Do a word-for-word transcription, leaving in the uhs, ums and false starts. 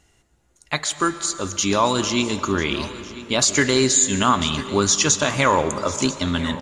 Experts of geology agree, yesterday's tsunami was just a herald of the imminent